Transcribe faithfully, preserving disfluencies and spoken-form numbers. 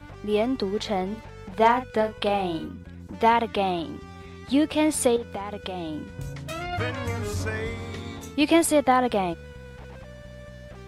连读成 that again, that again. You can say that again. You can say that again.